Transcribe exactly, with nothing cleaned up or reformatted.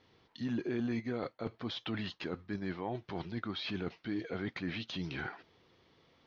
Il est légat apostolique à Bénévent pour négocier la paix avec les Vikings.